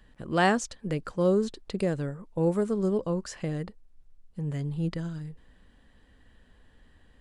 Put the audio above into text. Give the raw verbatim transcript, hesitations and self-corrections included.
At last they closed together over the little oak's head, and then he died.